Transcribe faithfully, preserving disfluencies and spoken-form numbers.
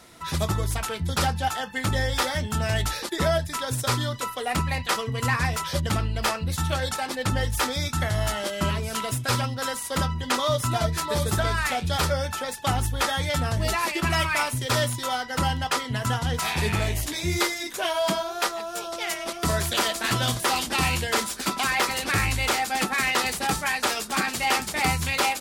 Of course I pray to Jaja every day and night. The earth is just so beautiful and plentiful with life. The man, the man destroy it and it makes me cry. I am just a jungle soul of the most high. This is like Jaja earth trespass with I and I. The black basilisk you are gonna run up in a night. It makes me cry. First let I look some guidance. I will mind the devil find a surprise upon them face. Me live